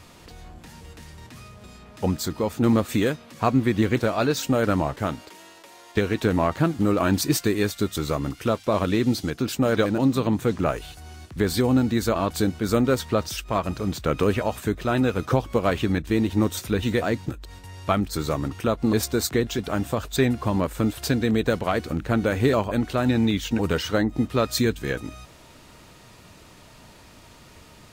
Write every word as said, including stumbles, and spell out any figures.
Umzug auf Nummer vier, haben wir die Ritter Alles Schneider Markant. Der Ritter Markant null eins ist der erste zusammenklappbare Lebensmittelschneider in unserem Vergleich. Versionen dieser Art sind besonders platzsparend und dadurch auch für kleinere Kochbereiche mit wenig Nutzfläche geeignet. Beim Zusammenklappen ist das Gadget einfach zehn Komma fünf Zentimeter breit und kann daher auch in kleinen Nischen oder Schränken platziert werden.